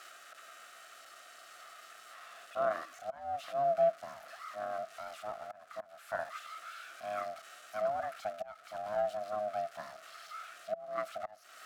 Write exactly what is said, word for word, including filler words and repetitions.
Alright, so now we're going back down. Uh, I thought we were going to cover first. And in order to get to Mars and Zone Bay five, you will have to